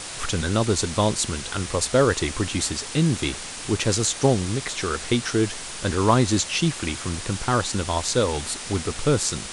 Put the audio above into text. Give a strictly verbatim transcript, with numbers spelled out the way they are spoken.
Often another's advancement and prosperity produces envy, which has a strong mixture of hatred and arises chiefly from the comparison of ourselves with the person